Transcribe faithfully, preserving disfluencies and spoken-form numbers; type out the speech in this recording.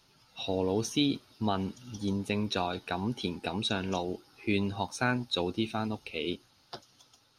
何老師問現正在錦田錦上路勸學生早啲返屋企